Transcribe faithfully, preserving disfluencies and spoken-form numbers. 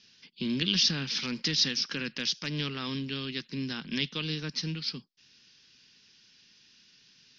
Ingelesa, frantsesa, euskara eta espainola ondo jakinda nahiko alegatzen duzu?